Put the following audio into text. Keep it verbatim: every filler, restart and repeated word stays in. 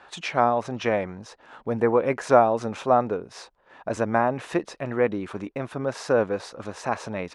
to Charles and James when they were exiles in Flanders, as a man fit and ready for the infamous service of assassinating